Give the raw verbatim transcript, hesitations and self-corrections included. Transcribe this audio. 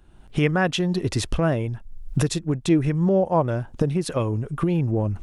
He imagined, it is plain, that it would do him more honour than his own green one.